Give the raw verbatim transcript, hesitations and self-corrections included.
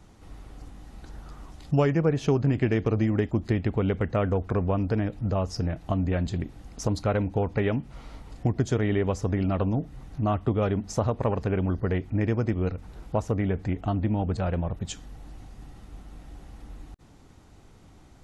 വൈദ്യപരിശോധനയ്ക്കിടെ പ്രതിയുടെ കുത്തേറ്റ് കൊല്ലപ്പെട്ട ഡോക്ടർ വന്ദന ദാസിന് അന്ത്യാഞ്ജലി. സംസ്കാരം കോട്ടയം മുട്ടുചിറയിലെ വസതിയിൽ നടന്നു. നാട്ടുകാരും സഹപ്രവർത്തകരും ഉൾപ്പെടെ നിരവധി പേർ വസതിയിലെത്തി അന്തിമോപചാരം അർപ്പിച്ചു.